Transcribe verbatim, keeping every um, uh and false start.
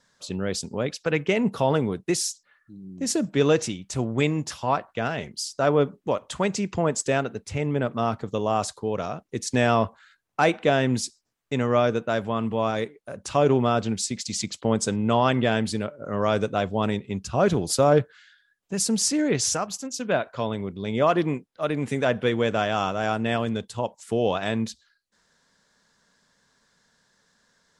in recent weeks. But again, Collingwood, this mm. this ability to win tight games. They were, what, twenty points down at the ten-minute mark of the last quarter. It's now eight games in a row that they've won by a total margin of sixty-six points and nine games in a, in a row that they've won in, in total. So there's some serious substance about Collingwood, Lingy. I didn't, I didn't think they'd be where they are. They are now in the top four. And